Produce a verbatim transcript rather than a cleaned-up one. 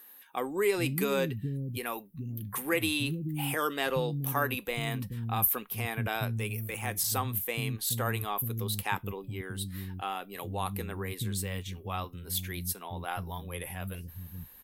A really good, you know, gritty hair metal party band uh, from Canada. They they had some fame starting off with those Capitol years, uh, you know, Walking the Razor's Edge and Wild in the Streets and all that, Long Way to Heaven.